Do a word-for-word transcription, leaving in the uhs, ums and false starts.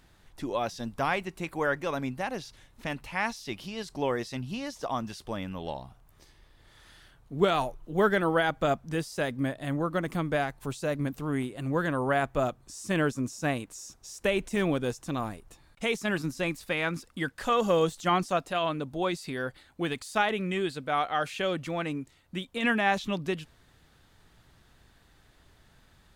to us and died to take away our guilt. I mean, that is fantastic. He is glorious, and he is on display in the law. Well, we're going to wrap up this segment, and we're going to come back for segment three, and we're going to wrap up Sinners and Saints. Stay tuned with us tonight. Hey, Sinners and Saints fans, your co-host, John Sawtelle, and the boys here with exciting news about our show joining the International Digital